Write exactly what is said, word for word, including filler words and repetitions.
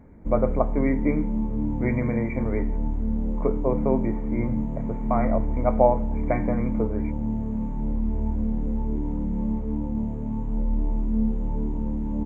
but the fluctuating remuneration rate could also be seen as a sign of Singapore's strengthening position.